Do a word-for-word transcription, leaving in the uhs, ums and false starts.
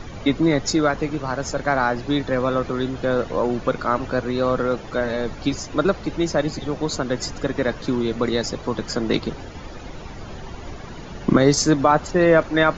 कितनी अच्छी बात है कि भारत सरकार आज भी ट्रैवल और टूरिज्म के ऊपर काम कर रही है और क- किस मतलब कितनी सारी चीज़ों को संरक्षित करके रखी हुई है बढ़िया से प्रोटेक्शन देके। मैं इस बात से अपने आप